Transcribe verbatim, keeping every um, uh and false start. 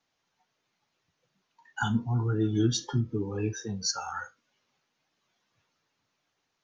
I'm already used to the way things are.